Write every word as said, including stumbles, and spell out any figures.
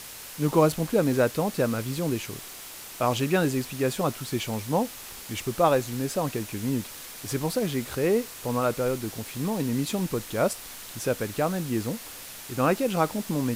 ne correspond plus à mes attentes et à ma vision des choses. Alors j'ai bien des explications à tous ces changements, mais je peux pas résumer ça en quelques minutes. Et c'est pour ça que j'ai créé, pendant la période de confinement, une émission de podcast qui s'appelle Carnet de liaison, et dans laquelle je raconte mon métier.